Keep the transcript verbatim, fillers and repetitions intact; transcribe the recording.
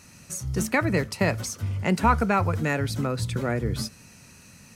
Discover their tips and talk about what matters most to writers.